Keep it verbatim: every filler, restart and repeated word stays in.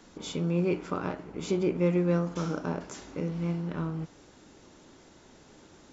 she made it for art she did very well for her art and then um